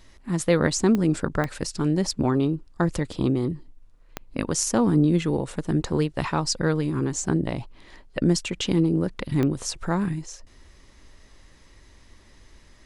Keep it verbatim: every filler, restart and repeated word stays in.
As they were assembling for breakfast on this morning, Arthur came in. It was so unusual for them to leave the house early on a Sunday that Mister Channing looked at him with surprise.